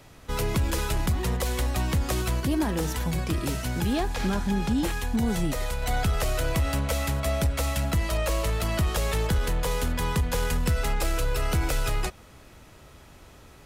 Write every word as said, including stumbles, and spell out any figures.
GEMALUS punkt de. Wir machen die Musik.